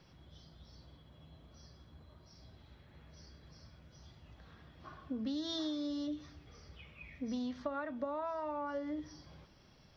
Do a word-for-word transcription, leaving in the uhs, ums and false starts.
B. B for ball.